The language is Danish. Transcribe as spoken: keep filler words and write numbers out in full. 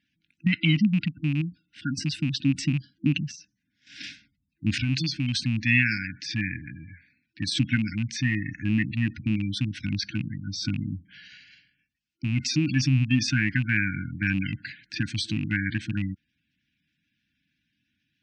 Hvad er det, vi kan bruge fremtidsforskning til, Niklas? En fremtidsforskning, det er et, det er et supplement til almindelige prognoser og fremskrivninger, som over tid ligesom viser ikke at være, være nok til at forstå, hvad er det for nogle